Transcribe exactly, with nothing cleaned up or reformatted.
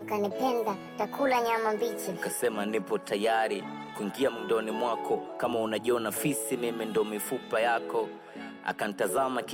Kanipenda, takula nyama mbichi. Nikasema nipo tayari kuingia mndoni mwako. Kama unajiona fisi mimi ndo mifupa yako. Akantazama